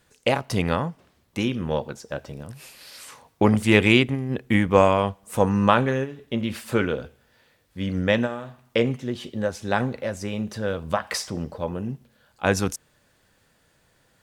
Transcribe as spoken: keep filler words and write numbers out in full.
Ertinger, dem Moritz Ertinger. Und wir reden über vom Mangel in die Fülle, wie Männer endlich in das lang ersehnte Wachstum kommen. Also